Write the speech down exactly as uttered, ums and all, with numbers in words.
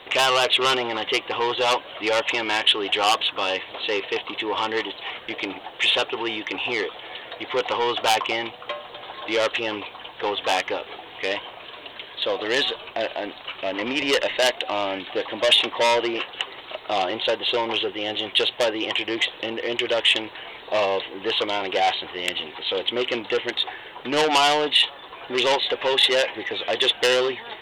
The Cadillac's running and I take the hose out, the R P M actually drops by, say, fifty to a hundred. You can, perceptibly, you can hear it. You put the hose back in, the R P M goes back up, okay? So there is a, an, an immediate effect on the combustion quality uh, inside the cylinders of the engine just by the introduc in, introduction of this amount of gas into the engine. So it's making a difference. No mileage results to post yet because I just barely